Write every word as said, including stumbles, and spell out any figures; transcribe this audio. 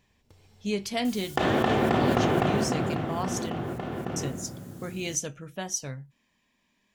He attended Berklee College of Music in Boston, Massachusetts, where he is a professor.